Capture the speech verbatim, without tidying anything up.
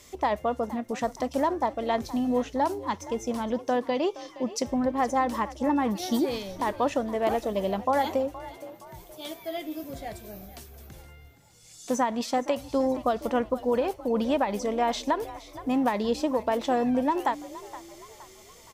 তারপর প্রথমে প্রসাদটা খেলাম, তারপর লাঞ্চ নিয়ে বসলাম। আজকে সিম আলুর তরকারি, উচ্ছে কুমড়ো ভাজা আর ভাত খেলাম আর ঘি। তারপর সন্ধ্যেবেলা চলে গেলাম পড়াতে। তো সাদির সাথে একটু গল্প টল্প করে পড়িয়ে বাড়ি চলে আসলাম। দেন বাড়ি এসে গোপাল শয়ন দিলাম। তারপর